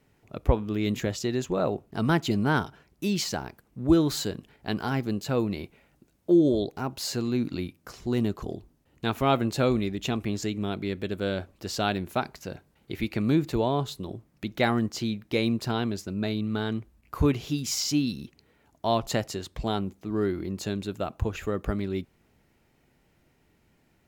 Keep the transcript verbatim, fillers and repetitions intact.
are probably interested as well. Imagine that. Isak, Wilson and Ivan Toney, all absolutely clinical. Now for Ivan Toney, the Champions League might be a bit of a deciding factor. If he can move to Arsenal, be guaranteed game time as the main man, could he see Arteta's plan through in terms of that push for a Premier League?